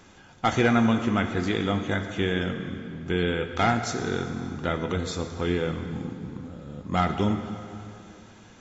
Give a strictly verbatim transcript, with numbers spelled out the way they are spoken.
اخیراً هم بانک مرکزی اعلام کرد که به قطع در واقع حساب‌های مردم